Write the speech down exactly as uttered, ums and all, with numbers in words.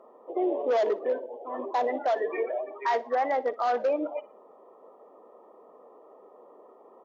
It is zoologist and paleontologist, as well as an ordained